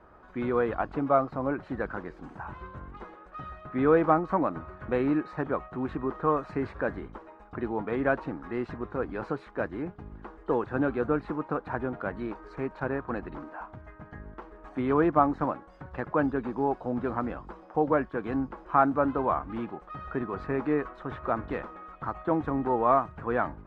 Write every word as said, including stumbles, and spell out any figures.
브이오에이 아침 방송을 시작하겠습니다. 브이오에이 방송은 매일 새벽 두 시부터 세 시까지, 그리고 매일 아침 네 시부터 여섯 시까지, 또 저녁 여덟 시부터 자정까지 세 차례 보내드립니다. 브이오에이 방송은 객관적이고 공정하며 포괄적인 한반도와 미국 그리고 세계 소식과 함께 각종 정보와 교양,